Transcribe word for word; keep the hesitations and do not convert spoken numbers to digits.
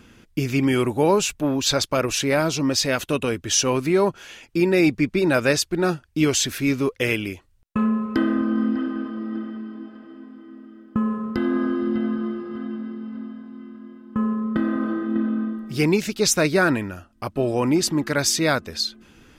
Η δημιουργός που σας παρουσιάζουμε σε αυτό το επεισόδιο είναι η Πιπίνα Δέσποινα Ιωσηφίδου Έλλη. Γεννήθηκε στα Γιάννηνα από γονείς Μικρασιάτες.